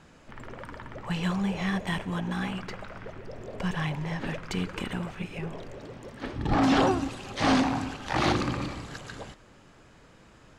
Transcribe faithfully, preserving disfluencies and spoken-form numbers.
We only had that one night, but I never did get over you.